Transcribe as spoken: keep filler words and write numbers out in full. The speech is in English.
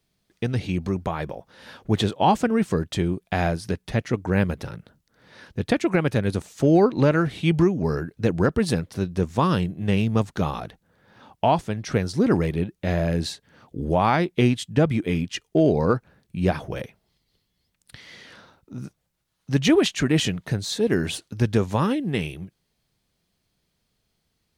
in the Hebrew Bible, which is often referred to as the Tetragrammaton. The Tetragrammaton is a four-letter Hebrew word that represents the divine name of God, often transliterated as Y H W H or Yahweh. The Jewish tradition considers the divine name